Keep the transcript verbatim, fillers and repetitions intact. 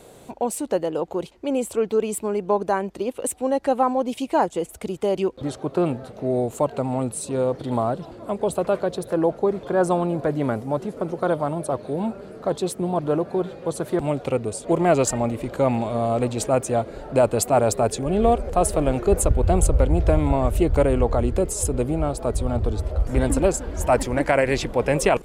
o sută de locuri. Ministrul Turismului Bogdan Trif spune că va modifica acest criteriu. Discutând cu foarte mulți primari, am constatat că aceste locuri creează un impediment, motiv pentru care vă anunț acum că acest număr de locuri o să fie mult redus. Urmează să modificăm uh, legislația de atestare a stațiunilor, astfel încât să putem să permitem uh, fiecărei localități să devină stațiune turistică. Bineînțeles, stațiune care are și potențial.